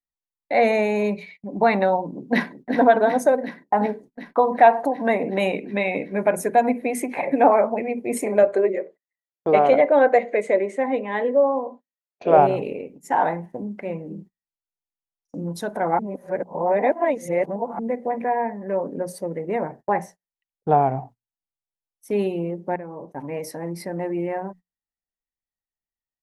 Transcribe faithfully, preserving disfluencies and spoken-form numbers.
Eh, bueno, la verdad no sé, a mí con cactus me, me, me, me pareció tan difícil que lo veo muy difícil lo tuyo. Es que ya Claro, cuando te especializas en algo, claro. eh, sabes, como que mucho trabajo, pero whatever, y si a fin de cuentas lo, lo sobrellevas, pues. Claro, Sí, pero también eso, edición de video.